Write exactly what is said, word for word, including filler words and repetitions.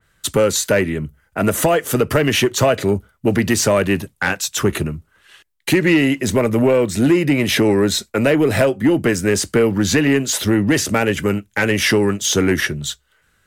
Spurs Stadium, and the fight for the Premiership title will be decided at Twickenham. Q B E is one of the world's leading insurers, and they will help your business build resilience through risk management and insurance solutions.